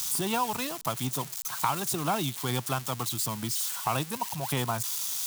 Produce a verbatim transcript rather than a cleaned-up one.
Si hay aburrido, papito, abre el celular y juegue Planta versus Zombies. Ahora hay temas como que más